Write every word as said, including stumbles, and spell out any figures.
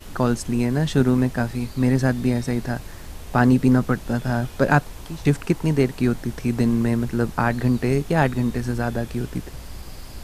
Calls लिए ना शुरू में काफ़ी, मेरे साथ भी ऐसा ही था, पानी पीना पड़ता था। पर आपकी शिफ्ट कितनी देर की होती थी दिन में, मतलब आठ घंटे या आठ घंटे से ज़्यादा की होती थी?